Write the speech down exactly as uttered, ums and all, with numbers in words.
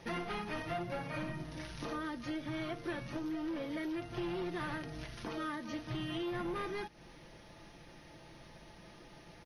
आज है प्रथम मिलन की रात, आज की अमर